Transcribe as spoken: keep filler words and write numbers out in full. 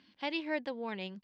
Hetty heard the warning,